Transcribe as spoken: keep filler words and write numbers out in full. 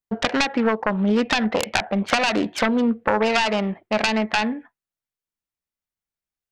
alternatiboko militante eta pentsalari Txomin Povedaren erranetan,